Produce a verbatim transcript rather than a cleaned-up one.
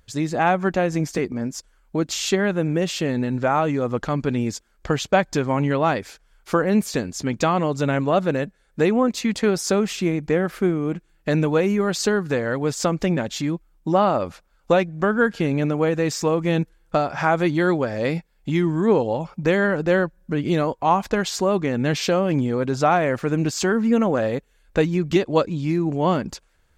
These advertising statements would share the mission and value of a company's perspective on your life. For instance, McDonald's, and I'm loving it, they want you to associate their food and the way you are served there with something that you love. Like Burger King and the way they slogan, uh, have it your way, you rule. They're, they're, you know, off their slogan, they're showing you a desire for them to serve you in a way that you get what you want.